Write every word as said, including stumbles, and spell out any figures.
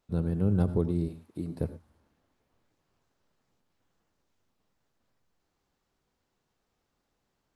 También, ¿no? Napoli, Inter.